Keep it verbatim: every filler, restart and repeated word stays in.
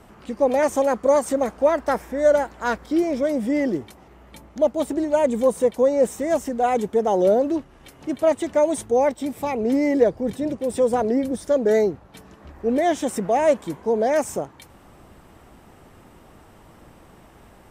que começa na próxima quarta-feira aqui em Joinville. Uma possibilidade de você conhecer a cidade pedalando e praticar um esporte em família, curtindo com seus amigos também. O Mexa-se Bike começa